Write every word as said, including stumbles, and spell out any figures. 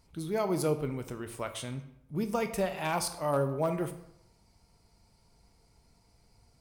because we always open with a reflection. We'd like to ask our wonderful